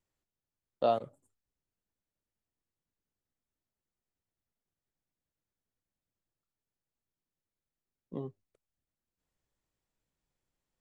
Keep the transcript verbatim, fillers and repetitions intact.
فعلا. مم.